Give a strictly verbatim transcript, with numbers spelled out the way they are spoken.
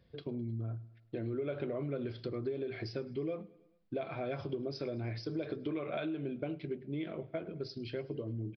هم يعملوا لك العملة الافتراضية للحساب دولار، لا هياخدوا مثلا، هيحسب لك الدولار أقل من البنك بجنيه أو حاجة، بس مش هياخدوا عمولة.